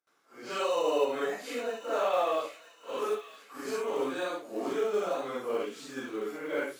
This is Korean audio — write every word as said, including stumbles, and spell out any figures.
그 점을 해킹을 했다. 어, 그 점을 언제나 고려를 하면서 이 시대를 설계할 수